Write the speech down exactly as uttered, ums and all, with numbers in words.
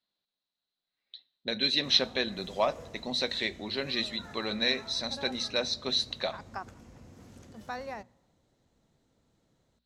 La deuxième chapelle de droite est consacrée au jeune jésuite polonais saint Stanislas Kostka.